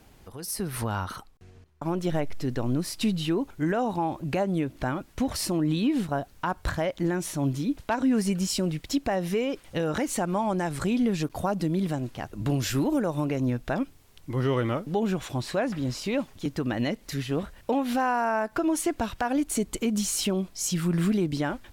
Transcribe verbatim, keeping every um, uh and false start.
Recevoir en direct dans nos studios Laurent Gagnepin pour son livre « Après l'incendie », paru aux éditions du Petit Pavé euh, récemment en avril, je crois, deux mille vingt-quatre. Bonjour Laurent Gagnepin. Bonjour Emma. Bonjour Françoise, bien sûr, qui est aux manettes toujours. On va commencer par parler de cette édition, si vous le voulez bien.